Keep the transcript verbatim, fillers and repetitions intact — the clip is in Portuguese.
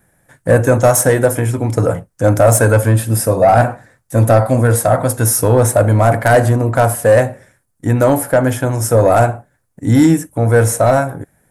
É tentar sair da frente do computador, tentar sair da frente do celular, tentar conversar com as pessoas, sabe? Marcar de ir num café e não ficar mexendo no celular e conversar.